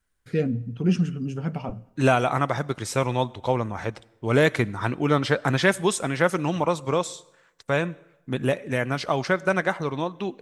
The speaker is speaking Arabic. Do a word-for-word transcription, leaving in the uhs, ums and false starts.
خيانه، ما تقوليش مش مش بحب حد. لا لا، انا بحب كريستيانو رونالدو قولا واحدا، ولكن هنقول انا شا... انا شايف، بص انا شايف ان هم راس براس. فاهم؟ لا، لان أنا ش- او شايف ده نجاح لرونالدو